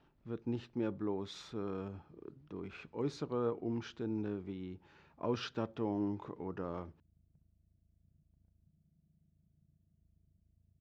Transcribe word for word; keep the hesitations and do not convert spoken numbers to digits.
wird nicht mehr bloß äh, durch äußere Umstände wie Ausstattung oder